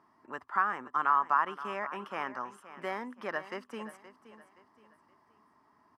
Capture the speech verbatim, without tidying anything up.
with Prime on all body care and candles. Then get a fifteen